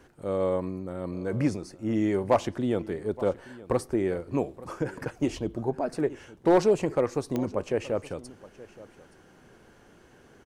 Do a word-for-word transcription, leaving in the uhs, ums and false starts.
бизнес и ваши клиенты это простые, ну, конечные покупатели, тоже очень хорошо с ними почаще общаться.